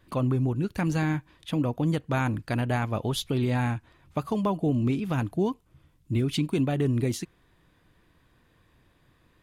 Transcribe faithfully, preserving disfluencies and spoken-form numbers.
còn mười một nước tham gia, trong đó có Nhật Bản, Canada và Australia, và không bao gồm Mỹ và Hàn Quốc. Nếu chính quyền Biden gây sức